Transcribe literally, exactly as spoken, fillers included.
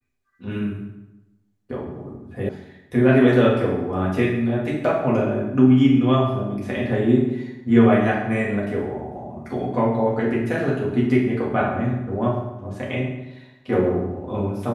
Ừ. Kiểu thế. Thực ra thì bây giờ kiểu à, trên à, TikTok hoặc là Douyin đúng không, là mình sẽ thấy nhiều bài nhạc nền là kiểu cũng có có cái tính chất là kiểu kinh kịch như cậu bảo ấy đúng không, nó sẽ kiểu ừ,